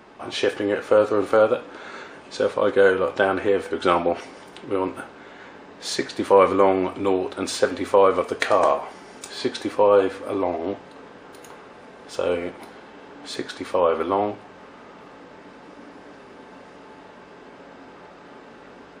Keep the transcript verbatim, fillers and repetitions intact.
and shifting it further and further. So if I go like down here, for example, we want sixty-five along naught and seventy-five of the car. sixty-five along, so sixty-five along,